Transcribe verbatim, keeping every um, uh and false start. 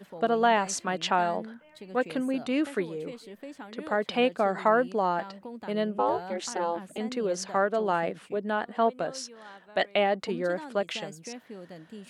But alas, my child, what can we do for you? To partake our hard lot and involve yourself into as hard a life would not help us, but add to your afflictions.